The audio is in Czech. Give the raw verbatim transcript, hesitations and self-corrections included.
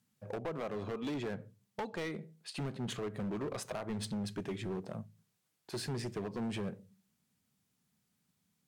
oba dva rozhodli, že OK, s tímhletím člověkem budu a strávím s ním zbytek života. Co si myslíte o tom, že